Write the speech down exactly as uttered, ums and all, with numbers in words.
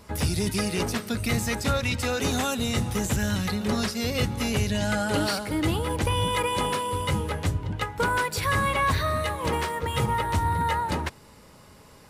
धीरे धीरे चुपके से चोरी चोरी होने इंतजार मुझे तेरा, इश्क में तेरे पूछा रहा मेरा।